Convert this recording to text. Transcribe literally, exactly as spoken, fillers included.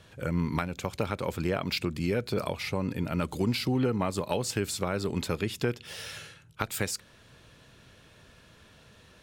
Meine Tochter hat auf Lehramt studiert, auch schon in einer Grundschule, mal so aushilfsweise unterrichtet, hat festgestellt,